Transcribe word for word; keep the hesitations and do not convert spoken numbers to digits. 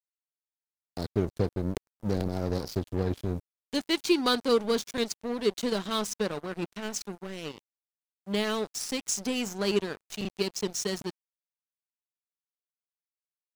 I could have taken them out of that situation. The fifteen-month-old was transported to the hospital where he passed away. Now, six days later, Chief Gibson says that